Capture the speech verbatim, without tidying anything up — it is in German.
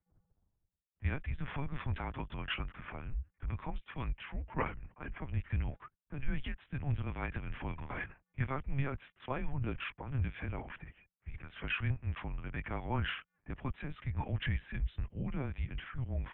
Dir hat diese Folge von Tatort Deutschland gefallen? Du bekommst von True Crime einfach nicht genug. Dann hör jetzt in unsere weiteren Folgen rein. Hier warten mehr als zweihundert spannende Fälle auf dich. Wie das Verschwinden von Rebecca Reusch, der Prozess gegen O J Simpson oder die Entführung